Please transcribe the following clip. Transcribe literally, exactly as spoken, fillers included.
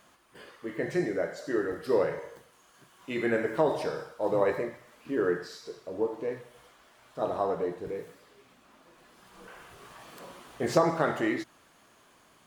we continue that spirit of joy, even in the culture. Although I think here it's a work day. It's not a holiday today. In some countries,